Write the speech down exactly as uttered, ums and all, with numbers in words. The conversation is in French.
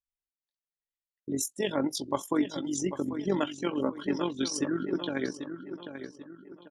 Les stéranes sont parfois utilisés comme biomarqueurs de la présence de cellules eucaryotes.